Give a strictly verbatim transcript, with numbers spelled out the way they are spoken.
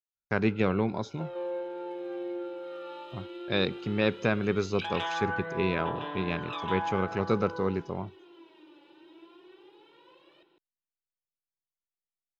خريج علوم اصلا. اه. آه، الكيميائي بتعمل ايه بالظبط، او في شركة ايه، او ايه يعني طبيعة شغلك لو تقدر تقول لي طبعا.